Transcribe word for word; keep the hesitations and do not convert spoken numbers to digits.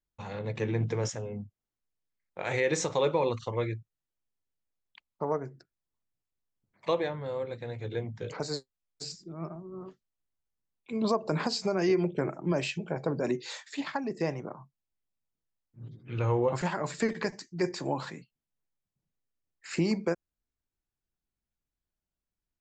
انا كلمت مثلا. هي لسه طالبة ولا اتخرجت؟ اتخرجت. طب يا عم اقول لك انا كلمت. حاسس آه، بالظبط، انا حاسس ان انا ايه ممكن ماشي، ممكن اعتمد عليه. في حل تاني بقى، اللي او هو. في ح- او في فكره جت جت في مخي. في